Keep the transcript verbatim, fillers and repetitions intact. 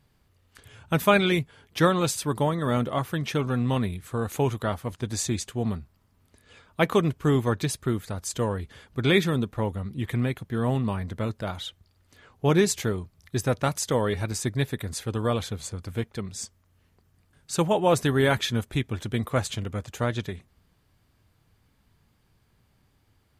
And finally, journalists were going around offering children money for a photograph of the deceased woman. I couldn't prove or disprove that story, but later in the programme you can make up your own mind about that. What is true is that that story had a significance for the relatives of the victims. So what was the reaction of people to being questioned about the tragedy?